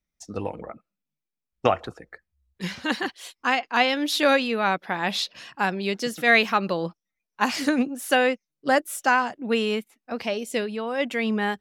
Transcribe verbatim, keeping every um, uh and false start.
in the long run. I like to think. I, I am sure you are, Prash. Um, you're just very humble. Um, so let's start with, okay, so you're a dreamer.